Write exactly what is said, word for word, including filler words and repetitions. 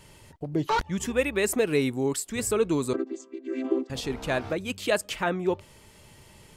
خب یوتیوبری به اسم ریورکس توی سال دو هزار و بیست ویدیویی منتشر کرد و یکی از کمیاب